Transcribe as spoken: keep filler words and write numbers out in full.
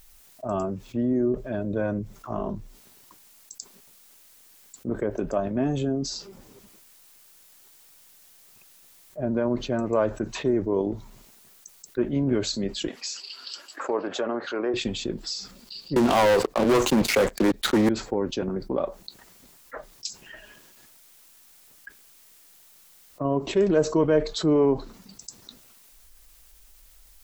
uh, view and then um, look at the dimensions. And then we can write the table, the inverse matrix for the genomic relationships in our, our working directory to use for Genomic Lab. Okay, let's go back to